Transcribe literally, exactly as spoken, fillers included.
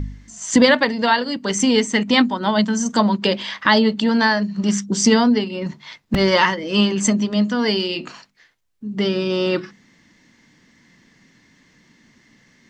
se hubiera perdido algo y pues sí, es el tiempo, ¿no? Entonces como que hay aquí una discusión de, de ah, el sentimiento de, de